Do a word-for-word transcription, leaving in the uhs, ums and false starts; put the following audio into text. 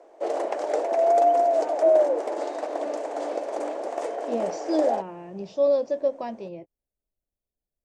也是啊，你说的这个观点也